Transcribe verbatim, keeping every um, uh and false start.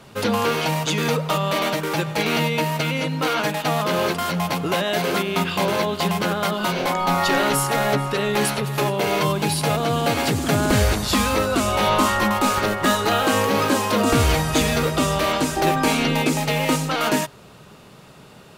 You are the beat in my heart. Let me hold you now, just like days before you start to cry. You are my light in the dark. You are the beat in my